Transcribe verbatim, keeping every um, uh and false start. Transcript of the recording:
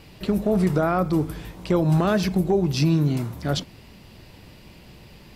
Aqui um convidado que é o Mágico Goldini.